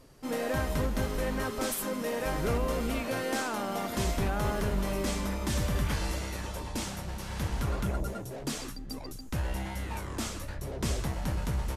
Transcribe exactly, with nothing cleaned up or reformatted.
मेरा खुद पे न बस मेरा रो ही गया आखिर प्यार में।